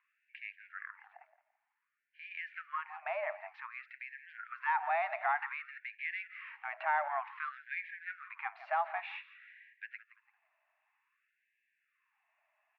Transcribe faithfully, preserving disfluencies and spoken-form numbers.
He is the one who made everything, so he is to be there. It was that way in the Garden of Eden in the beginning. The entire world fell away from him and became selfish. But the